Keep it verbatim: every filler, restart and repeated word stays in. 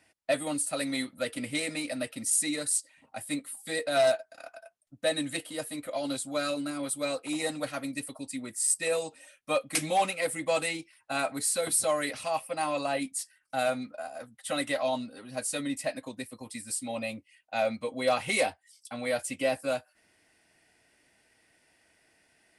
Everyone's telling me they can hear me and they can see us. I think uh, Ben and Vicky, I think, are on as well now as well. Ian, we're having difficulty with still. But good morning, everybody. Uh, we're so sorry, half an hour late. Um, uh, trying to get on. We had so many technical difficulties this morning, um, but we are here and we are together.